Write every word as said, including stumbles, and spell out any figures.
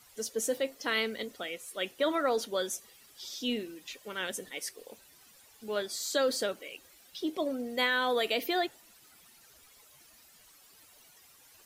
the specific time and place. Like, Gilmore Girls was huge when I was in high school. Was so, so big. People now, like, I feel like